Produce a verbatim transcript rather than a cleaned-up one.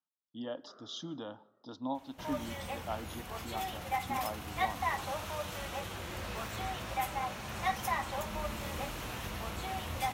Yet the Suda does not attribute the Aijitthiyaka to either one.